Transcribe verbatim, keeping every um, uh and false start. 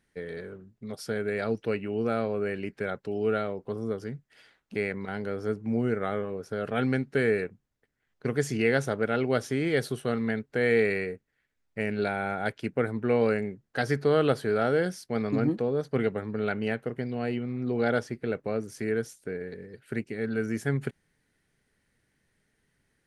eh, no sé, de autoayuda o de literatura o cosas así, que mangas. Es muy raro. O sea, realmente creo que si llegas a ver algo así, es usualmente en la, aquí, por ejemplo, en casi todas las ciudades, bueno, no en Ujú. todas, porque por ejemplo en la mía creo que no hay un lugar así que le puedas decir, este, friki, les dicen